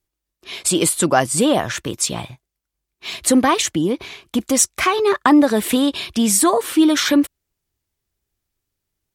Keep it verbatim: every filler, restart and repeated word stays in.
Sie ist sogar sehr speziell. Zum Beispiel gibt es keine andere Fee, die so viele Schimpf